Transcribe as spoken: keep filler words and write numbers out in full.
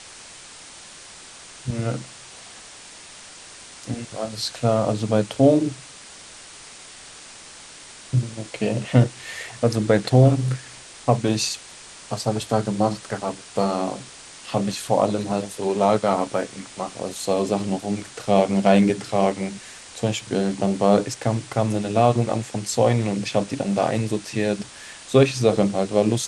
Ja. Hm, alles klar. Also bei Ton, hm, okay. Also bei Ton habe ich, was habe ich da gemacht gehabt? Da habe ich vor allem halt so Lagerarbeiten gemacht, also so Sachen rumgetragen, reingetragen. Zum Beispiel, dann war, es kam, kam eine Ladung an von Zäunen und ich habe die dann da einsortiert. Solche Sachen halt, war lustig.